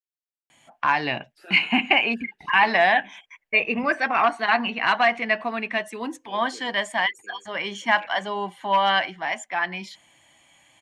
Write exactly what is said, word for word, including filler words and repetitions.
Alle. Ich alle. Äh, ich muss aber auch sagen, ich arbeite in der Kommunikationsbranche. Das heißt also, ich habe also vor, ich weiß gar nicht